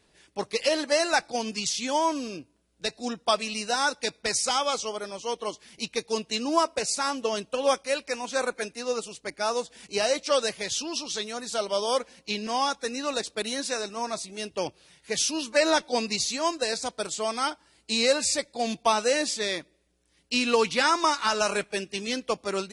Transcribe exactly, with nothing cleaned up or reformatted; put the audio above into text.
Porque Él ve la condición de culpabilidad que pesaba sobre nosotros y que continúa pesando en todo aquel que no se ha arrepentido de sus pecados y ha hecho de Jesús su Señor y Salvador y no ha tenido la experiencia del nuevo nacimiento. Jesús ve la condición de esa persona y Él se compadece y lo llama al arrepentimiento, pero el